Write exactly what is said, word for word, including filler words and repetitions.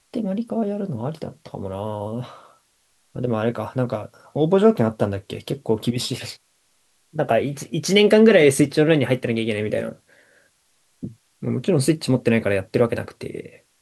で、マリカはやるのありだったかもな。あでもあれか、なんか、応募条件あったんだっけ？結構厳しい。なんかいち、一年間ぐらいスイッチオンラインに入ってなきゃいけないみたいな。もちろんスイッチ持ってないからやってるわけなくて。